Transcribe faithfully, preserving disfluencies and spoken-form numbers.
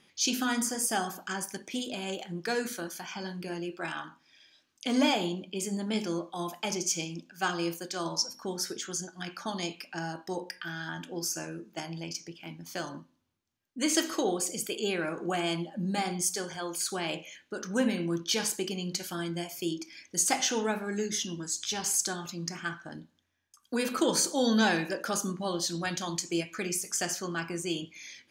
She finds herself as the P A and gopher for Helen Gurley Brown. Elaine is in the middle of editing Valley of the Dolls, of course, which was an iconic uh, book and also then later became a film. This, of course, is the era when men still held sway, but women were just beginning to find their feet. The sexual revolution was just starting to happen. We, of course, all know that Cosmopolitan went on to be a pretty successful magazine.